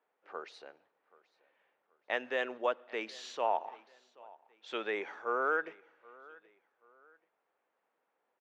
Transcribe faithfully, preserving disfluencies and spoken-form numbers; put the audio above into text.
person, and then what they saw. So they heard